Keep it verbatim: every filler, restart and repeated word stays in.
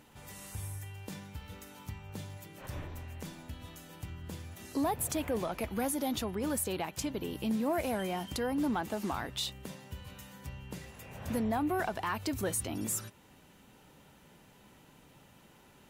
Let's take a look at residential real estate activity in your area during the month of March. The number of active listings,